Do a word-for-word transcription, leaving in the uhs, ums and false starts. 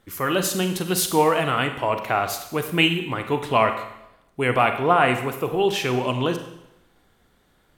For listening to the Score N I podcast with me, Michael Clark. We're back live with the whole show on Liz.